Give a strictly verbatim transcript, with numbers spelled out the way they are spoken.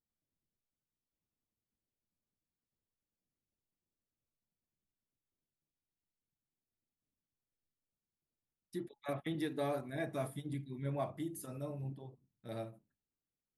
Tipo, tá a fim de dar, né? Tá a fim de comer uma pizza? Não, não tô. Aham.